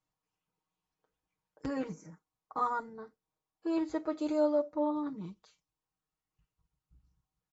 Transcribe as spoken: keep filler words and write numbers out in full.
Эльза, Анна, Эльза потеряла память.